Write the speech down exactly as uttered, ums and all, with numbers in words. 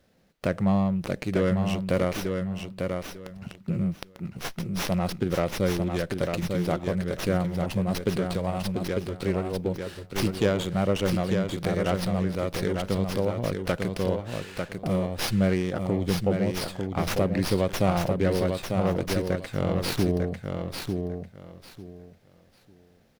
tak mám taký dojem, že teraz, dojem, že teraz sa naspäť vracajú ľudia k takým základným veciam, možno naspäť do tela, naspäť do prírody, lebo cítia, že naražajú na limity tej racionalizácie už toho celého, takéto smery, ako ľuďom pomôcť a stabilizovať sa a objavovať nové veci, tak sú